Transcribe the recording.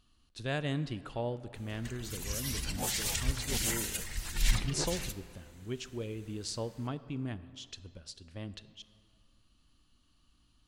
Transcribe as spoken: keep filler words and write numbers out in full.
To that end, he called the commanders that were under him to a council of war and consulted with them which way the assault might be managed to the best advantage.